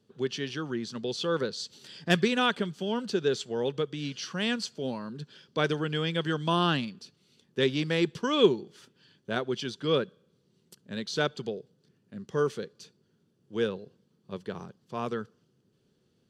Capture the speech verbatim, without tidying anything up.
which is your reasonable service. And be not conformed to this world, but be transformed by the renewing of your mind, that ye may prove that which is good and acceptable and perfect will of God. Father,